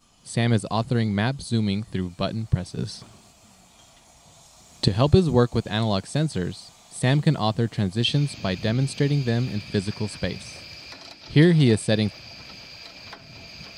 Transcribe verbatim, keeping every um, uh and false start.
Sam is authoring map zooming through button presses. To help his work with analog sensors, Sam can author transitions by demonstrating them in physical space. Here he is setting